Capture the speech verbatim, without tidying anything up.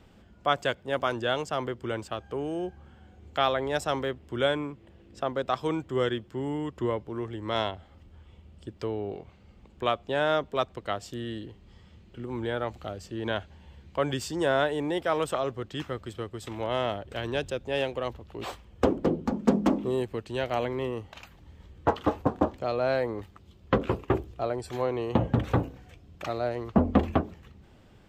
pajaknya panjang sampai bulan satu, kalengnya sampai bulan sampai tahun dua ribu dua puluh lima gitu. Platnya plat Bekasi, dulu belinya orang Bekasi. Nah kondisinya ini kalau soal bodi bagus-bagus semua, hanya catnya yang kurang bagus. Nih bodinya kaleng nih, kaleng kaleng semua ini, kaleng.